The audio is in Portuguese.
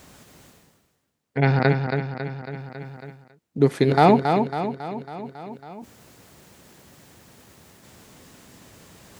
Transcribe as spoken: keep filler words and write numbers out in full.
Aham. Do final?